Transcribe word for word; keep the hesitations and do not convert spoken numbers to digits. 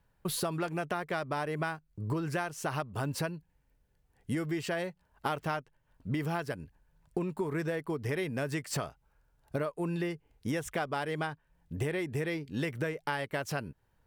संलग्नताका बारेमा गुलजार साहब भन्छन्, यो विषय अर्थात् विभाजन उनको हृदयको धेरै नजिक छ र उनले यसका बारेमा धेरै धेरै लेख्दै आएका छन्।